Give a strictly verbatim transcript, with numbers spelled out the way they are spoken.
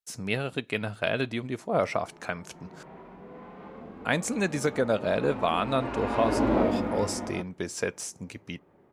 mehrere Generäle, die um die Vorherrschaft kämpften. Einzelne dieser Generäle waren dann durchaus auch aus den besetzten Gebieten